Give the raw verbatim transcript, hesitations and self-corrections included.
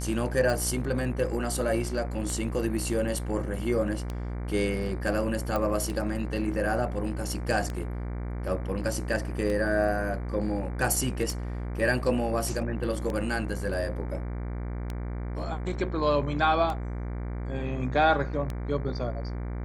sino que era simplemente una sola isla con cinco divisiones por regiones, que cada una estaba básicamente liderada por un cacicazgue, por un cacicazgue que era como caciques, que eran como básicamente los gobernantes de la época. Así que predominaba en cada región, yo pensaba así.